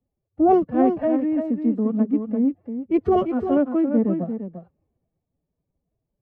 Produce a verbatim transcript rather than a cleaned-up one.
ᱯᱩᱱ ᱴᱷᱟᱹᱭ ᱴᱷᱟᱹᱭ ᱨᱮ ᱥᱮᱪᱮᱫᱚᱜ ᱞᱟᱹᱜᱤᱫ ᱛᱮ ᱤᱛᱩᱱ ᱟᱥᱲᱟ ᱠᱚᱭ ᱵᱮᱨᱮᱫᱟ᱾